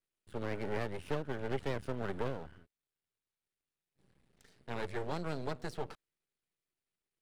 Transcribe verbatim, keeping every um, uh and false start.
So when they have these shelters, at least they have somewhere to go. Now, if you're wondering what this will